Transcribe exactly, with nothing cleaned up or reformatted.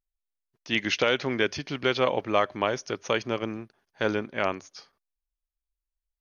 Die Gestaltung der Titelblätter oblag meist der Zeichnerin Helen Ernst.